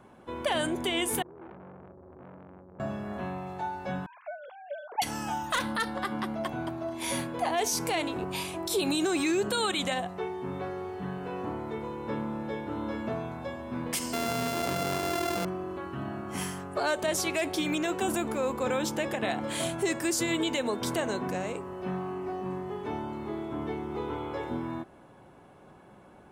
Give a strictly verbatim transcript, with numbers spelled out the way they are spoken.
探偵さん確かに君の言う通りだ。私が君の家族を殺したから復讐にでも来たのかい？